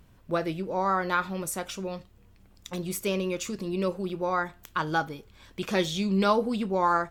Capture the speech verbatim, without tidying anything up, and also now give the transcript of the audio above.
whether you are or not homosexual, and you stand in your truth and you know who you are, I love it. Because you know who you are,